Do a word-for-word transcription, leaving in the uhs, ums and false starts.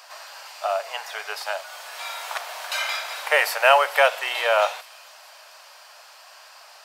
uh, in through this end. Okay, so now we've got the uh,